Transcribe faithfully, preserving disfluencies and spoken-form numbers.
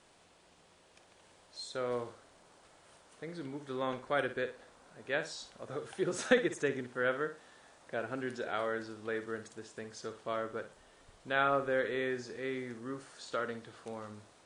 So things have moved along quite a bit, I guess, although it feels like it's taken forever. Got hundreds of hours of labor into this thing so far, but now there is a roof starting to form